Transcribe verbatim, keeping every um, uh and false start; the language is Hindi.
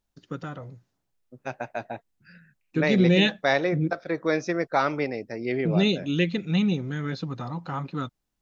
सच बता रहा हूँ। क्योंकि नहीं, मैं, लेकिन पहले इतना फ्रिक्वेंसी में काम भी नहीं था, ये भी बात नहीं है। लेकिन नहीं नहीं, मैं वैसे बता रहा हूँ काम की बात।